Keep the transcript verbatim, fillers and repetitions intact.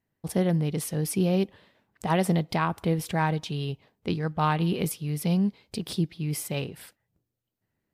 and they dissociate, that is an adaptive strategy that your body is using to keep you safe.